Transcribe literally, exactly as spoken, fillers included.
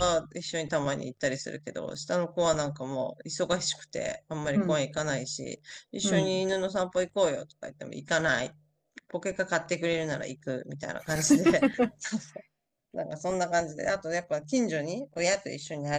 は一緒にたまに行ったりするけど、下の子はなんかもう忙しくて、あんまり公園行かないし、一緒に犬の散歩行こうよとか言っても行かない。ポケカ買ってくれるなら行くみたいな感じで。そうそう。なんかそんな感じで。あとやっぱ近所に親と一緒に